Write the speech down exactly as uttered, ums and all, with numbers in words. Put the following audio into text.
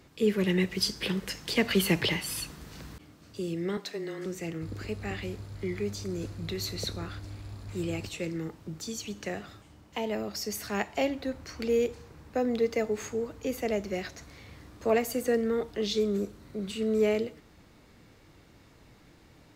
Et voilà ma petite plante qui a pris sa place. Et maintenant nous allons préparer le dîner de ce soir. Il est actuellement dix-huit heures. Alors ce sera aile de poulet, pommes de terre au four et salade verte. Pour l'assaisonnement, j'ai mis du miel,